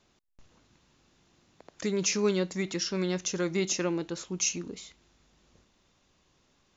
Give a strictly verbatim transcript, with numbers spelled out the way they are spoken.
ты ничего не ответишь у меня вчера вечером это случилось